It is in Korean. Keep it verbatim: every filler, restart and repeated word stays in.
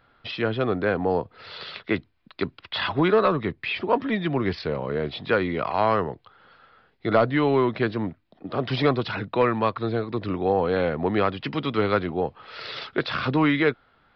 씨 하셨는데 뭐 이렇게, 이렇게 자고 일어나도 이렇게 피로가 풀리는지 모르겠어요. 예, 진짜 이게 아, 막 라디오 이렇게 좀 한 두 시간 더 잘 걸 막 그런 생각도 들고 예, 몸이 아주 찌뿌두두 해가지고 자도 이게